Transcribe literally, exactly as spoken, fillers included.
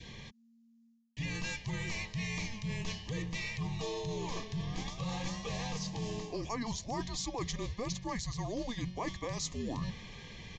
Get a great deal and a great deal more with Mike Bass Ford. Ohio's largest selection and best prices are only at Mike Bass Ford.